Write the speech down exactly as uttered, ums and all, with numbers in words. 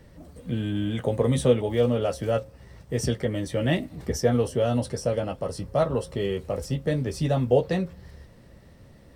El compromiso del gobierno de la ciudad es el que mencioné, que sean los ciudadanos que salgan a participar, los que participen, decidan, voten